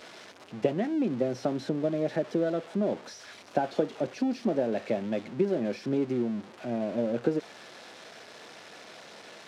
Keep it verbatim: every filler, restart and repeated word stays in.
De nem minden Samsungban érhető el a Knox. Tehát, hogy a csúcsmodelleken, meg bizonyos médium között